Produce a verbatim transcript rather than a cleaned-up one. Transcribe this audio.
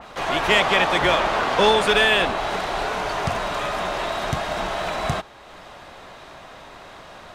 He can't get it to go. Pulls it in.